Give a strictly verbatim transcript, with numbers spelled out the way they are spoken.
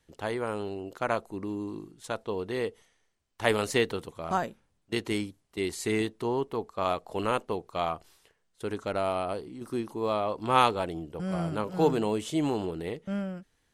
台湾から来る砂糖で台湾製糖とか出ていって、はい、製糖とか粉とか、それからゆくゆくはマーガリンとか、うん、なんか神戸のおいしいものもね、うん、